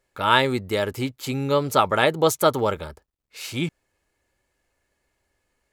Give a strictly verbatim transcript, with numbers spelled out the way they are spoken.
कांय विद्यार्थी चिंगम चाबडायत बसतात वर्गांत. शी!